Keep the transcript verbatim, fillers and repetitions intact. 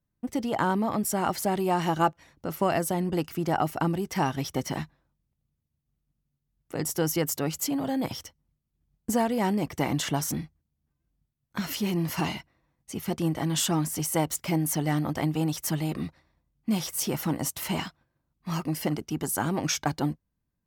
senkte die Arme und sah auf Saria herab, bevor er seinen Blick wieder auf Amrita richtete. »Willst du es jetzt durchziehen oder nicht?« Saria nickte entschlossen. »Auf jeden Fall. Sie verdient eine Chance, sich selbst kennenzulernen und ein wenig zu leben. Nichts hiervon ist fair. Morgen findet die Besamung statt und